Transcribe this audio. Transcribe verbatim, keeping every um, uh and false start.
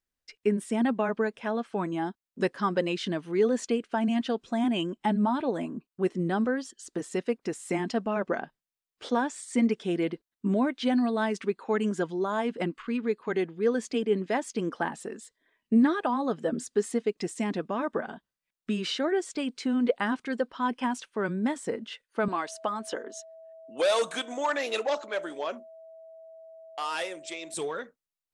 In Santa Barbara, California, the combination of real estate financial planning and modeling with numbers specific to Santa Barbara, plus syndicated, more generalized recordings of live and pre-recorded real estate investing classes, not all of them specific to Santa Barbara. Be sure to stay tuned after the podcast for a message from our sponsors. Well, good morning and welcome, everyone. I am James Orr,